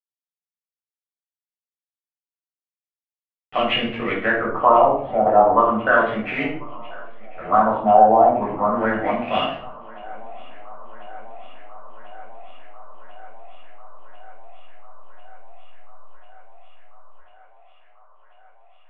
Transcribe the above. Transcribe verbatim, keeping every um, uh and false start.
Function to a Decker Cloud at about eleven thousand feet. Atlanta small line with runway one five.